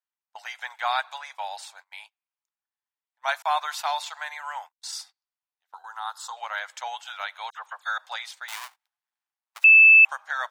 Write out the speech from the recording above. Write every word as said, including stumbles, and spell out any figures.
Believe in God, believe also in me. In my Father's house are many rooms. If it were not so, would I have told you that I go to prepare a place for you? Prepare a